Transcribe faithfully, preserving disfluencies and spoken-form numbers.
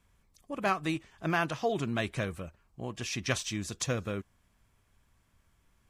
What about the Amanda Holden makeover, or does she just use a turbo?